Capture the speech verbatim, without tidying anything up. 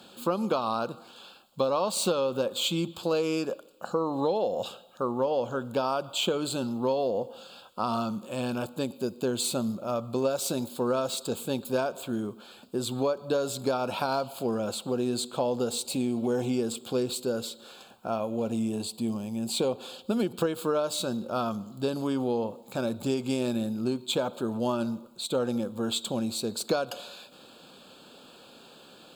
from God, but also that she played her role, her role, her God-chosen role. Um, and I think that there's some uh, blessing for us to think that through, is what does God have for us, what he has called us to, where he has placed us, uh, what he is doing. And so let me pray for us, and um, then we will kind of dig in in Luke chapter one, starting at verse twenty-six. God,